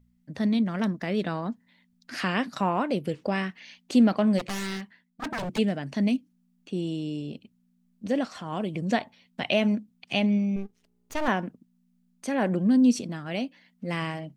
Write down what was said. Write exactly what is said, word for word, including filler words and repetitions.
Bản thân ấy nó là một cái gì đó khá khó để vượt qua. Khi mà con người ta mất lòng tin vào bản thân ấy, thì rất là khó để đứng dậy. Và em em chắc là chắc là đúng là như chị nói đấy, là